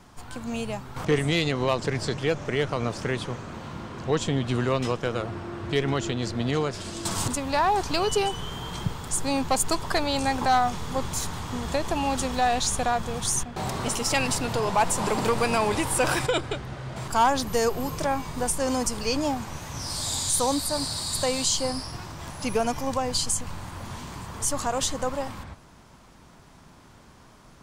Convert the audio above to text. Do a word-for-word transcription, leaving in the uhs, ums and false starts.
В мире. В Перми я не бывал тридцать лет, приехал навстречу. Очень удивлен вот это. Пермь очень изменилась. Удивляют люди своими поступками иногда. Вот, вот этому удивляешься, радуешься. Если все начнут улыбаться друг другу на улицах. Каждое утро достойно удивления. Солнце встающее, ребенок улыбающийся. Все хорошее, доброе.